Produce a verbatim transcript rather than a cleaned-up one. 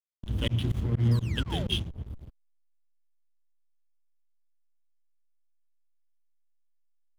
Thank you for your attention.